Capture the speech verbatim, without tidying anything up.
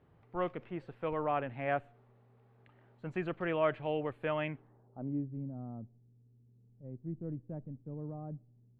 broke a piece of filler rod in half. Since these are pretty large hole we're filling, I'm using uh, a three thirty-second filler rod.